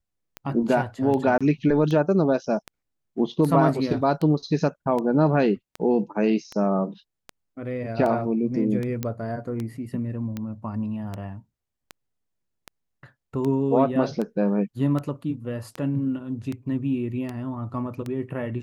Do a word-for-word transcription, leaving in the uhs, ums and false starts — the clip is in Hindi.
अच्छा गा, अच्छा वो अच्छा। गार्लिक फ्लेवर जो आता है ना वैसा। उसको बा, समझ उसके गया। बाद तुम उसके साथ खाओगे ना भाई, ओ भाई साहब, अरे यार क्या बोलूं आपने जो तुम्हें। ये बताया तो इसी से मेरे मुंह में पानी आ रहा है। तो बहुत यार मस्त लगता है भाई। ये मतलब कि वेस्टर्न जितने भी एरिया हैं वहाँ का मतलब ये